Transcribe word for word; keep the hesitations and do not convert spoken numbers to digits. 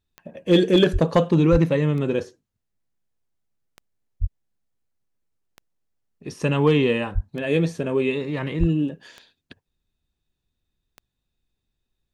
ايه إيه اللي افتقدته دلوقتي في ايام المدرسه؟ الثانويه يعني، من ايام الثانويه يعني ايه ال...